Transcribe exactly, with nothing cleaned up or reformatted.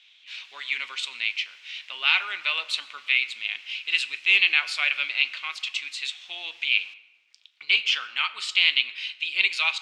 or universal nature. The latter envelops and pervades man. It is within and outside of him and constitutes his whole being. Nature, notwithstanding the inexhaustible